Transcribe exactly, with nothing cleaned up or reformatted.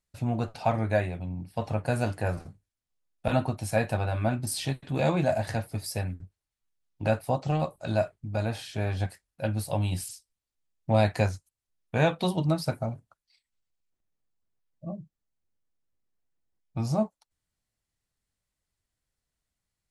في موجة حر جاية من فترة كذا لكذا. فأنا كنت ساعتها بدل ما ألبس شتوي قوي لا أخفف سن. جت فترة لا بلاش جاكيت ألبس قميص، وهكذا. فهي بتظبط نفسك على. آه، بالظبط.